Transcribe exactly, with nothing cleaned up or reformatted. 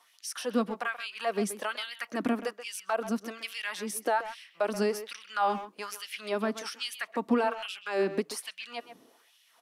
skrzydła po prawej i lewej stronie, ale tak naprawdę jest bardzo w tym niewyrazista, bardzo jest trudno ją zdefiniować, już nie jest tak popularna, żeby być stabilnie